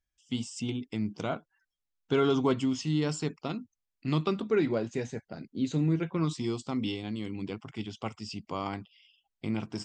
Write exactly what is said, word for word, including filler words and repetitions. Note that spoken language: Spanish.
difícil entrar, pero los Wayuu sí aceptan, no tanto, pero igual sí aceptan. Y son muy reconocidos también a nivel mundial porque ellos participan en artes